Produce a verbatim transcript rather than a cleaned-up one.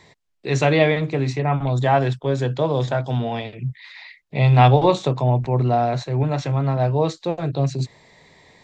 estaría bien que lo hiciéramos ya después de todo, o sea, como en, en agosto, como por la segunda semana de agosto, entonces